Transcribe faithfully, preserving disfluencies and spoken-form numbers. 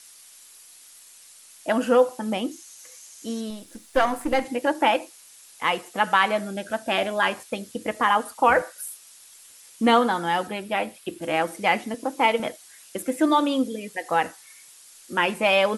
É um jogo também. E tu, tu é um auxiliar de necrotério. Aí tu trabalha no necrotério lá e tu tem que preparar os corpos. Não, não, não é o Graveyard Keeper, é auxiliar de necrotério mesmo. Eu esqueci o nome em inglês agora. Mas é o,